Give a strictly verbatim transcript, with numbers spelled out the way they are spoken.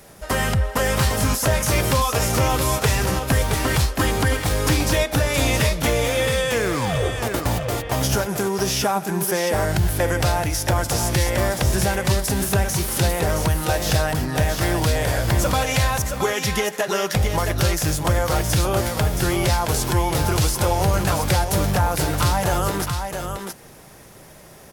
Strutting through the shopping fair, everybody starts to stare. Designer boots and flexi flare, wind light shining everywhere. Somebody asks, where'd you get that look? Marketplace is where I took three hours scrolling through a store. Now I got two thousand items.